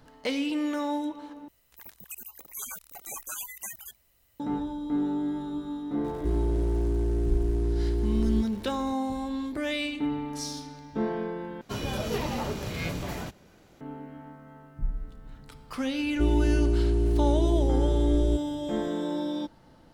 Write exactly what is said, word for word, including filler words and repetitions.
Ain't no when the dawn breaks, the cradle will fall.